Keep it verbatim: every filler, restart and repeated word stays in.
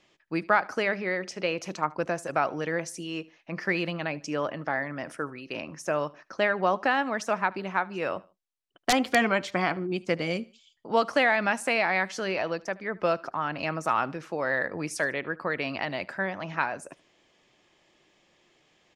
We've brought Claire here today to talk with us about literacy and creating an ideal environment for reading. So Claire, welcome. We're so happy to have you. Thank you very much for having me today. Well, Claire, I must say, I actually, I looked up your book on Amazon before we started recording, and it currently has